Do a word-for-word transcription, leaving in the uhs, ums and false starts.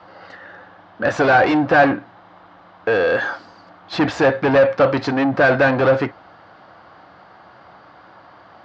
Mesela Intel e, chipsetli laptop için Intel'den grafik